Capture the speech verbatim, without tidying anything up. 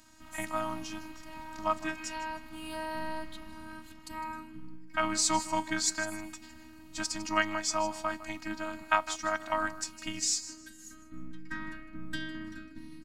I lounged and loved it. I was so focused and just enjoying myself. I painted an abstract art piece.